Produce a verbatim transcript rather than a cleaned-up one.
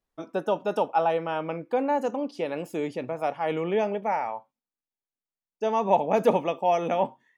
จะจบจะจบอะไรมามันก็น่าจะต้องเขียนหนังสือเขียนภาษาไทยรู้เรื่องหรือเปล่าจะมาบอกว่าจบละครแล้ว